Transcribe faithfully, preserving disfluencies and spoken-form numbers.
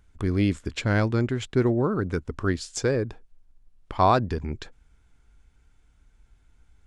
believe the child understood a word that the priest said. Pa didn't.